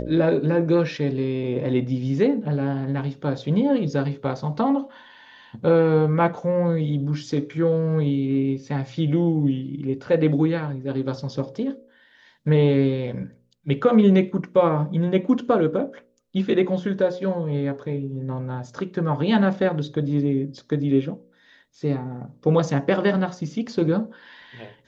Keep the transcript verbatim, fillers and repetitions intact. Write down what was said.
La, la gauche, elle est, elle est divisée, elle, a- elle n'arrive pas à s'unir, ils n'arrivent pas à s'entendre. Euh, Macron, il bouge ses pions, il- c'est un filou, il, il est très débrouillard, ils arrivent à s'en sortir. Mais, mais comme il n'écoute pas, il n'écoute pas le peuple, il fait des consultations et après, il n'en a strictement rien à faire de ce que disent les, ce que disent les gens. C'est un, pour moi, c'est un pervers narcissique, ce gars. Ouais.